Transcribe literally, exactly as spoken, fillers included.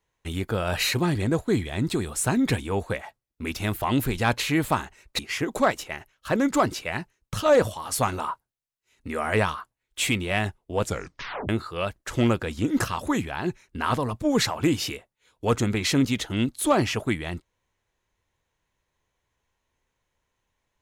一个十万元的会员就有三折优惠，每天房费加吃饭几十块钱，还能赚钱，太划算了。女儿呀，去年我在仁和充了个银卡会员，拿到了不少利息，我准备升级成钻石会员。